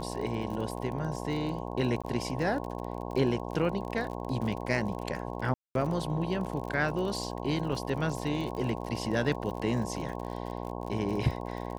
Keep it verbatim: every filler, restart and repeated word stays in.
eh, los temas de electricidad, electrónica y mecánica. Vamos muy enfocados en los temas de electricidad de potencia. Eh,